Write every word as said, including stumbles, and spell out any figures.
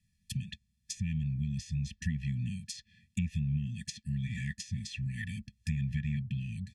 Simon Willison's preview notes, Ethan Mollick's early access write-up, the NVIDIA blog,